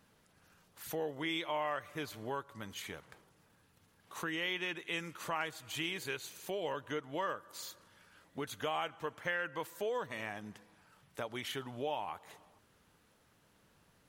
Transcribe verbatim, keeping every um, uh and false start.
For we are his workmanship, created in Christ Jesus for good works, which God prepared beforehand that we should walk